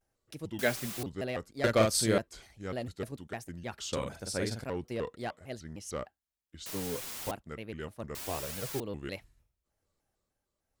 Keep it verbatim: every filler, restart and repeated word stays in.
FutCastin kuuntelijat ja katsojat jälleen FutCastin jaksoon. Tässä on Isak Rautio ja Helsingissä istuu partneri William von der Baalen ja kuuluville.